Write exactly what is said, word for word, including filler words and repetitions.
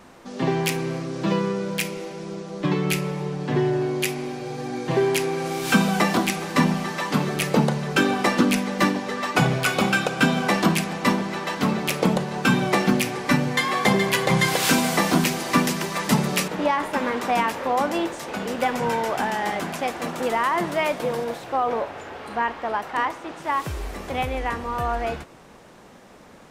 Ja sam Anta Jaković, idem u četvrti razred u školu Bartola Kasića, treniram ovo već